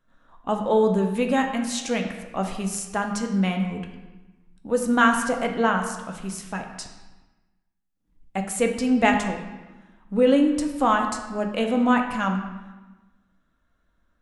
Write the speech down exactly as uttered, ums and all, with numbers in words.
of all the vigour and strength of his stunted manhood, was master at last of his fate. Accepting battle, willing to fight whatever might come,